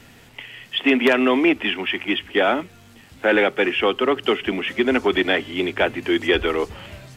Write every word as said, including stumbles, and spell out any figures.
Στην διανομή της μουσικής πια, θα έλεγα περισσότερο, εκτός στη μουσική δεν έχω δει να έχει γίνει κάτι το ιδιαίτερο